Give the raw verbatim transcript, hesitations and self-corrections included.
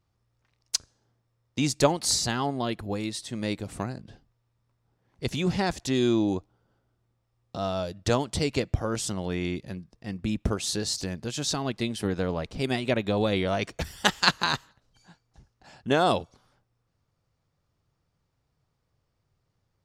These don't sound like ways to make a friend. If you have to uh, don't take it personally and, and be persistent, those just sound like things where they're like, hey, man, you got to go away. You're like, no.